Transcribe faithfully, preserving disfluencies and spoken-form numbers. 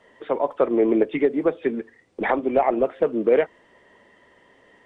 اكتر من النتيجه دي، بس الحمد لله على المكسب امبارح.